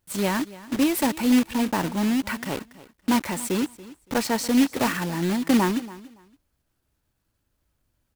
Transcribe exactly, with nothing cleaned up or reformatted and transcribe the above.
जिया बे जाथायनिफ्राय बारग'नो थाखाय माखासे प्रशासनिक राहा लानो गोनां